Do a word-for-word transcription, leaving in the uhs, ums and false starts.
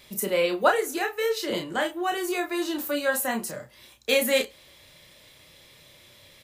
today, what is your vision? Like, what is your vision for your center? Is it